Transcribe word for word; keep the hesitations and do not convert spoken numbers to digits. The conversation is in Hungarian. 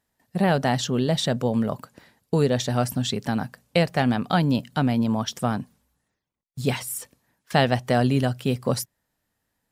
Ráadásul le se bomlok, újra se hasznosítanak. Értelmem annyi, amennyi most van. Yes! Felvette a lila kék oszt.